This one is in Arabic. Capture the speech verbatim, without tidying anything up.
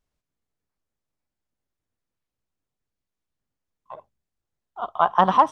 انا حاسه